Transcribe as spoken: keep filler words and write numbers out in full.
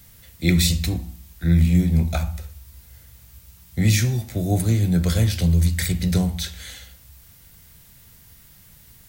Et aussitôt, le lieu nous happe. Huit jours pour ouvrir une brèche dans nos vies trépidantes,